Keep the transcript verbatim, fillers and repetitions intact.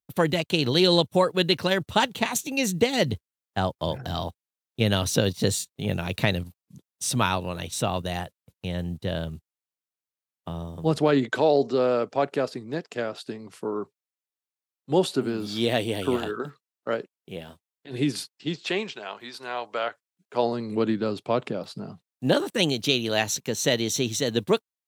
For a decade, Leo Laporte would declare podcasting is dead. L O L. You know, so it's just, you know, I kind of smiled when I saw that. And, um, um well, that's why he called uh, podcasting netcasting for most of his yeah, yeah, career. Yeah. Right. Yeah. And he's he's changed now. He's now back calling what he does podcast now. Another thing that J D Lassica said is he said the book